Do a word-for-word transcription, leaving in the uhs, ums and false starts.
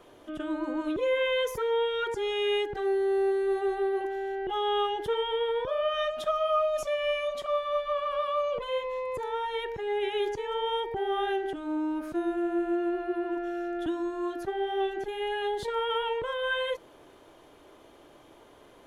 主耶稣基督，帮助我重新创立，栽培浇灌祝福。主从天上来。